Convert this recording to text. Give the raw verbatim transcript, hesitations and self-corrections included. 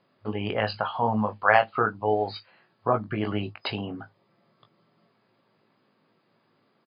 as the home of Bradford Bulls rugby league team.